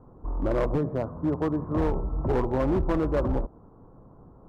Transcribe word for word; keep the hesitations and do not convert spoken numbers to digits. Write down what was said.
منافع شخصی خودش رو قربانی کنه در